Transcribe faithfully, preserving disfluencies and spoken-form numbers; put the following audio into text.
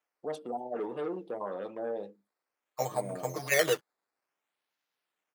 Westlife đủ thứ, trời ơi mê. Không không không có vé được.